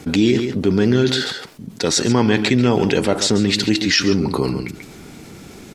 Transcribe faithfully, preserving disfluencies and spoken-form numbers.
G bemängelt, dass immer mehr Kinder und Erwachsene nicht richtig schwimmen können.